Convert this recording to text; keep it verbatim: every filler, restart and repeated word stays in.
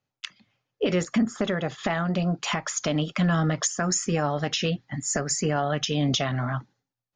It is considered a founding text in economic sociology and sociology in general.